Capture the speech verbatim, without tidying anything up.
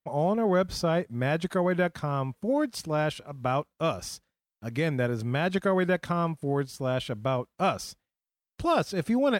on our website, magicourway.com forward slash about us. Again, that is magicourway.com forward slash about us. Plus, if you want